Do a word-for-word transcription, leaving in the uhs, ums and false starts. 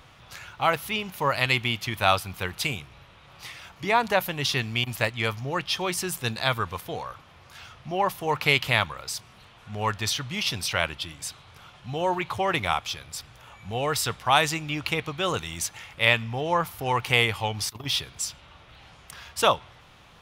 Our theme for N A B two thousand thirteen. Beyond definition means that you have more choices than ever before. More four K cameras, more distribution strategies, more recording options, more surprising new capabilities, and more four K home solutions. So,